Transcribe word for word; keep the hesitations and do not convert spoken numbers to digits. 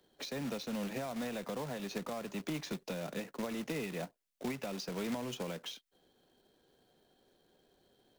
enda sõnul hea meelega rohelise kaardi piiksutaja ehk valideerija, kui tal see võimalus oleks.